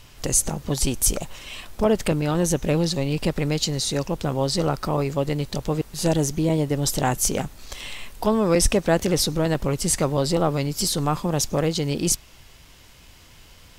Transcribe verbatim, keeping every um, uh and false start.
testa opozicije. Pored kamiona za prevoz vojnika primećene su i oklopna vozila kao i vodeni topovi za razbijanje demonstracija. Konvoj vojske pratile su brojna policijska vozila, vojnici su mahom raspoređeni ispred